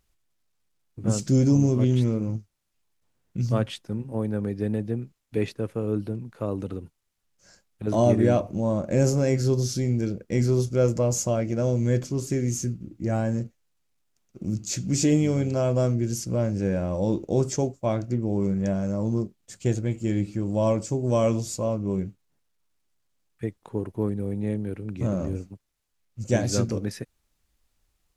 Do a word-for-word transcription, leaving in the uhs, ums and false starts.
Ben Hiç duydun onu mu açtım. bilmiyorum. Açtım, oynamayı denedim. Beş defa öldüm, kaldırdım. Biraz Abi gerildim. yapma. En azından Exodus'u indir. Exodus biraz daha sakin ama Metro serisi yani çıkmış en iyi oyunlardan birisi bence ya. O, o çok farklı bir oyun yani. Onu tüketmek gerekiyor. Var, çok varoluşsal bir oyun. Pek korku oyunu oynayamıyorum, Ha. geriliyorum. O yüzden Gerçi bu do- mesela